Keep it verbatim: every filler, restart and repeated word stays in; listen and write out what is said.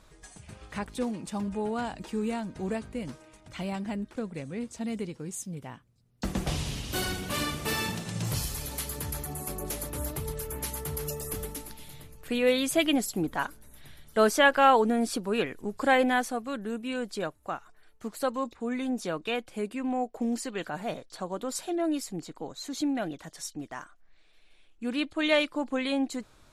각종 정보와 교양, 오락 등 다양한 프로그램을 전해드리고 있습니다. 브이오에이 세계뉴스입니다. 러시아가 오는 십오일 우크라이나 서부 르비우 지역과 북서부 볼린 지역에 대규모 공습을 가해 적어도 세 명이 숨지고 수십 명이 다쳤습니다. 유리 폴리아이코 볼린 주,